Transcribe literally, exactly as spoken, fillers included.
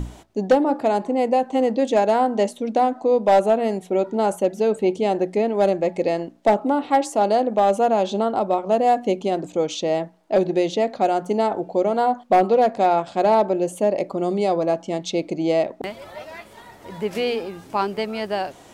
Di dema karantînê de tenê du caran destûr dan ku bazarên firotina sebze û fêkiyan dikin werin vekirin. Fatma heşt sal e li bazara jinan a Baxlerê fêkiyan difiroşe. Ew dibêje karantîna û korona bandoreka xerab li ser ekonomiya welatiyan çêkiriye. Divê pandemiya da